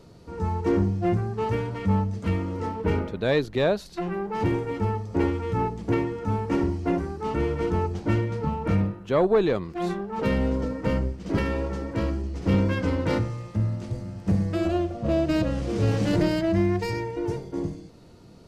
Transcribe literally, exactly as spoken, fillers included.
Today's guest, Joe Williams.